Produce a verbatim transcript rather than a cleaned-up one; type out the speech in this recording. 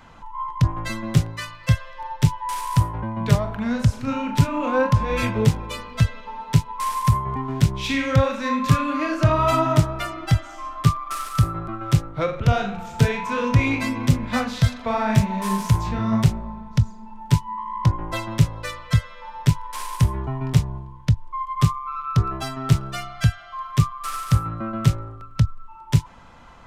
Darkness flew to her table. She rose into his arms. Her blood fatally hushed by his charms.